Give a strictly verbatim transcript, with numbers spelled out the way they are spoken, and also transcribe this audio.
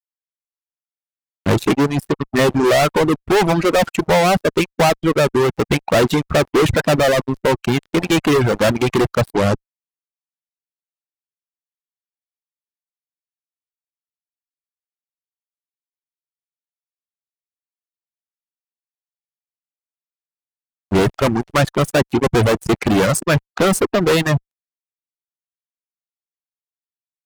Aí cheguei no ensino médio lá, quando, pô, vamos jogar futebol lá, só tem quatro jogadores, só tem quatro, tinha que ficar dois pra cada lado do sol quente, porque ninguém queria jogar, ninguém queria ficar suado. E aí fica muito mais cansativo, apesar de ser criança, mas cansa também, né?